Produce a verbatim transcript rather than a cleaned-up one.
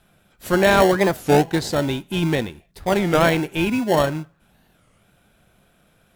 For now, we're going to focus on the E-mini twenty-nine eighty-one